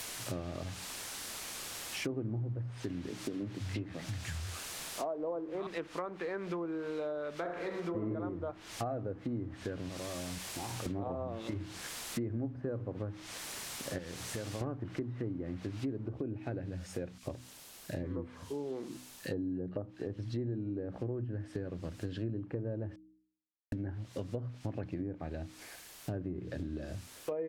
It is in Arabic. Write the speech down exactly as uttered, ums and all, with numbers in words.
الشغل ما هو بس اللي انت تشوفه اه اللي هو الفرونت اند والباك اند والكلام ده. هذا فيه سيرفرات معقد مره آه. شيء فيه مو بسيرفر بس آه سيرفرات لكل شيء، يعني تسجيل الدخول الحالة له سيرفر، مفهوم، تسجيل الخروج له سيرفر، تشغيل الكذا له، انه الضغط مرة كبير على هذه ال طيب